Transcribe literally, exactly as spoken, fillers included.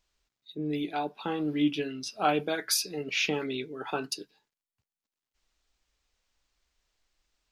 In the alpine regions, ibex and chamois were hunted.